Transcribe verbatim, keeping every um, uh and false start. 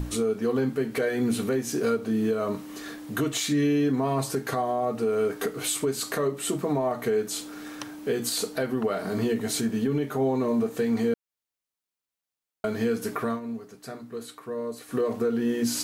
The, the Olympic Games, uh, the um, Gucci, MasterCard, uh, Swiss Coop supermarkets, it's everywhere. And here you can see the unicorn on the thing here. And here's the crown with the Templars cross, fleur de lis.